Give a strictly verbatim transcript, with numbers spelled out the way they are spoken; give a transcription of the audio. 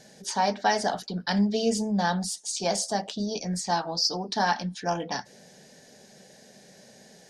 zeitweise auf dem Anwesen namens Siesta Key in Sarasota in Florida.